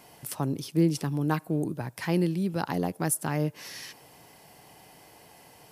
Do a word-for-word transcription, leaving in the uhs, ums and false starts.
Von Ich will nicht nach Monaco über Keine Liebe, I Like My Style.